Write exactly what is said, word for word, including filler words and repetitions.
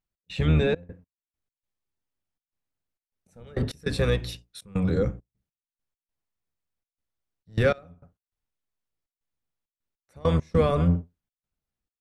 Şimdi sana iki seçenek sunuluyor. Ya tam şu an